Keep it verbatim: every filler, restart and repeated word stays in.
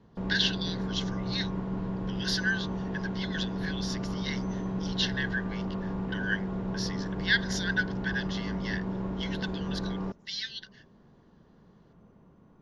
Special offers for you, the listeners, and the viewers on the Field of sixty-eight each and every week during the season. If you haven't signed up with BetMGM yet, use the bonus code